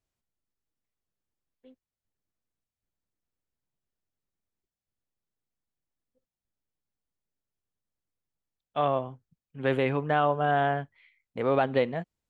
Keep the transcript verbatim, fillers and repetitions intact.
Ờ, về về hôm nào mà nếu mà bạn rảnh á